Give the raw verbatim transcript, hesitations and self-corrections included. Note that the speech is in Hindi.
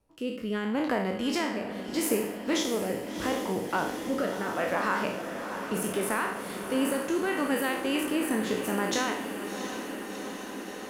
के क्रियान्वयन का नतीजा है, जिसे विश्व भर को अब भुगतना पड़ रहा है। इसी के साथ तेईस अक्टूबर दो हज़ार तेईस के संक्षिप्त समाचार